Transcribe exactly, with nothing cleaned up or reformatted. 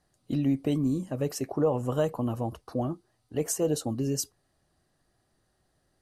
Il lui peignit, avec ces couleurs vraies qu'on n'invente point, l'excès de son désespoir.